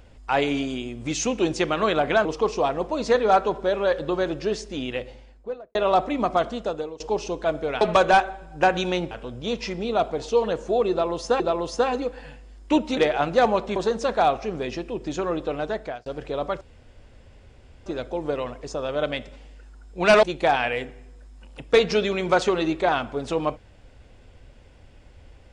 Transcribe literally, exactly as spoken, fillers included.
Hai vissuto insieme a noi la grande lo scorso anno, poi sei arrivato per dover gestire quella che era la prima partita dello scorso campionato, roba da, da dimenticato, diecimila persone fuori dallo stadio, dallo stadio, tutti andiamo al tifo senza calcio, invece tutti sono ritornati a casa perché la partita col Verona è stata veramente una roba peggio di un'invasione di campo, insomma.